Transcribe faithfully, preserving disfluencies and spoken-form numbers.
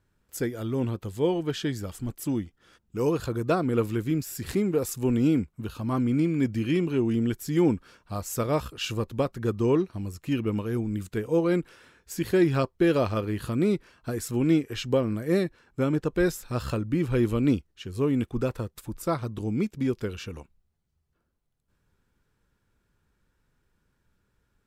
צי אלון התבור ושיזף מצוי. לאורך הגדה מלבלבים שיחים ואסבוניים וכמה מינים נדירים ראויים לציון. הסרח שבט בת גדול, המזכיר במראהו נבטי אורן, שיחי הפרע הריחני, האסבוני אשבל נאה, והמטפס החלביב היווני, שזוהי נקודת התפוצה הדרומית ביותר שלו.